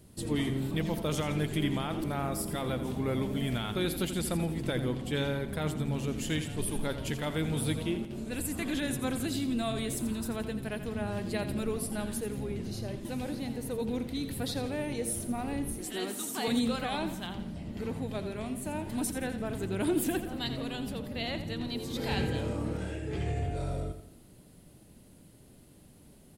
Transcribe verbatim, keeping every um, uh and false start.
swój niepowtarzalny klimat na skalę w ogóle Lublina. To jest coś niesamowitego, gdzie każdy może przyjść, posłuchać ciekawej muzyki. Z racji tego, że jest bardzo zimno, jest minusowa temperatura, dziad mróz nam serwuje dzisiaj. Zamarznięte są ogórki, kwaszone, jest smalec, jest nawet słoninka. Grochowa gorąca, atmosfera jest bardzo gorąca. Ma gorącą krew, temu nie przeszkadza.